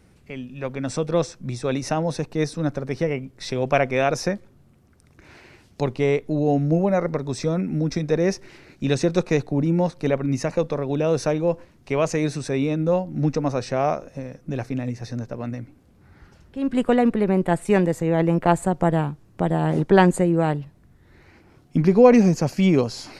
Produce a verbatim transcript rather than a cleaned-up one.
el, lo que nosotros visualizamos es que es una estrategia que llegó para quedarse, porque hubo muy buena repercusión, mucho interés, y lo cierto es que descubrimos que el aprendizaje autorregulado es algo que va a seguir sucediendo mucho más allá eh, de la finalización de esta pandemia. ¿Qué implicó la implementación de Ceibal en casa para, para el plan Ceibal? Implicó varios desafíos.